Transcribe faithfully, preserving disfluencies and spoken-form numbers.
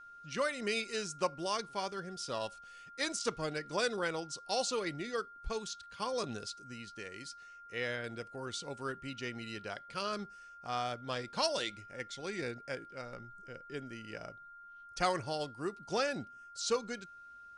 Joining me is the blogfather himself, Instapundit Glenn Reynolds, also a New York Post columnist these days, and of course over at p j media dot com. Uh, my colleague, actually, in, uh, um, in the uh, Town Hall group. Glenn, so good to